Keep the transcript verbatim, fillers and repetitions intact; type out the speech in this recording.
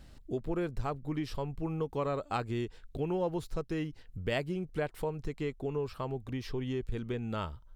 উপরের ধাপগুলি সম্পূর্ণ করার আগে কোনও অবস্থাতেই ব্যাগিং প্ল্যাটফর্ম থেকে কোনও সামগ্রী সরিয়ে ফেলবেন না।